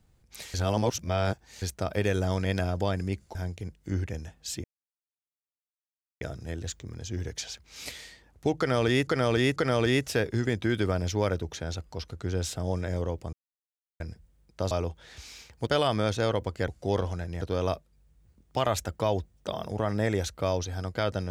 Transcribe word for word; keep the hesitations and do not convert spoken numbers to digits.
Salmausmääristä edellä on enää vain Mikko, hänkin yhden sijaan neljäskymmenesyhdeksäs. Pulkkanen oli, Pulkkanen oli, Pulkkanen oli itse hyvin tyytyväinen suoritukseensa, koska kyseessä on Euroopan tasailu. Mutta pelaa myös Euroopan kierro Korhonen ja tuella parasta kauttaan. Uran neljäs kausi. Hän on käytännössä